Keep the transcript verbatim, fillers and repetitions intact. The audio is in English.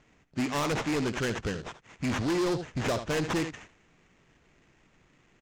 The honesty and the transparency. He's real. He's authentic.